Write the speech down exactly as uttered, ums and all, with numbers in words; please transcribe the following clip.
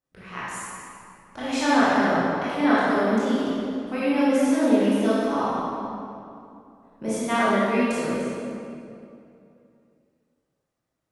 Perhaps. But I shall not go, I cannot go indeed, for you know Missus Hilary may still call. Missus Allen agreed to it.